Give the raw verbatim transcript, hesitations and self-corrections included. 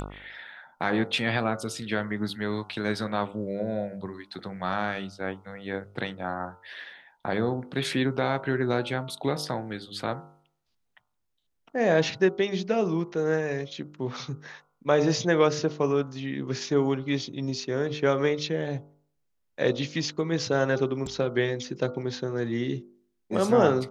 Aí eu tinha relatos assim de amigos meus que lesionavam o ombro e tudo mais, aí não ia treinar. Aí eu prefiro dar prioridade à musculação mesmo, sabe? É, acho que depende da luta, né? Tipo, mas esse negócio que você falou de você ser o único iniciante, realmente é, é difícil começar, né? Todo mundo sabendo, você tá começando ali. Mas, mano, Exato.